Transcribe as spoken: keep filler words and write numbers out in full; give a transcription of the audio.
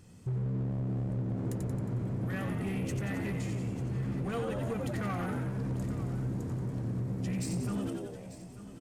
Rally gauge package, well-equipped car. Jason Phillips.